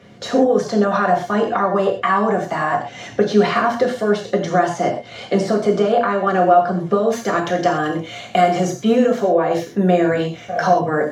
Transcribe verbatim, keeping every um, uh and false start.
tools to know how to fight our way out of that, but you have to first address it. And so today I want to welcome both Doctor Don and his beautiful wife, Mary Colbert.